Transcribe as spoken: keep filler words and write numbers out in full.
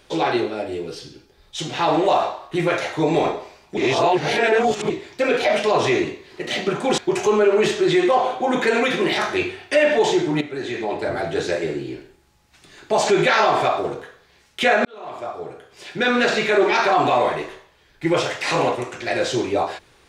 صلى الله عليه وسلم. سبحان الله كيف تحكمون ويصراو حنا المسلمين. انت ما تحبش لالجيري، تحب الكرسي وتقول ما نوليش بريزيدون ولو كان وليت من حقي. امبوسيبل تولي بريزيدون تاع مع الجزائريين باسكو كاع راهم فاقولك، كامل راهم فاقولك، ميم الناس اللي كانوا معاك راهم داروا عليك. كيفاش راك تحرك في القتل على سوريا؟